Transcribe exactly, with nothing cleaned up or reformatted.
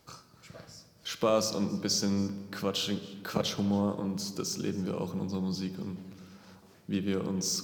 Spaß. Spaß und ein bisschen Quatsch, Quatschhumor und das leben wir auch in unserer Musik und wie wir uns